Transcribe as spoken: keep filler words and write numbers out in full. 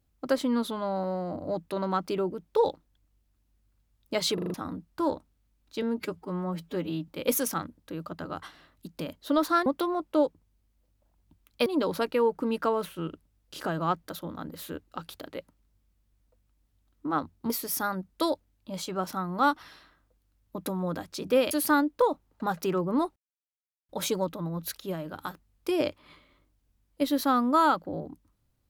私のその夫のマティログとヤシブさんと事務局もう一人いて S さんという方がいて、そのさんにんもともとさんにんでお酒を酌み交わす機会があったそうなんです、秋田で。まあ S さんとヤシバさんがお友達で S さんとマティログもお仕事のお付き合いがあって、 S さんがこう